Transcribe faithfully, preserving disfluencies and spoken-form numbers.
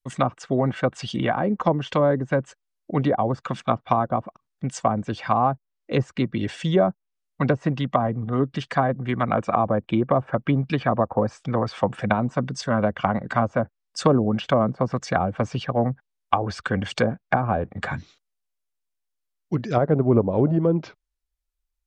nach zweiundvierzig e Einkommensteuergesetz und die Auskunft nach Paragraph achtundzwanzig h S G B vier. Und das sind die beiden Möglichkeiten, wie man als Arbeitgeber verbindlich, aber kostenlos vom Finanzamt bzw. der Krankenkasse zur Lohnsteuer und zur Sozialversicherung Auskünfte erhalten kann. Und ärgern wohl auch niemand?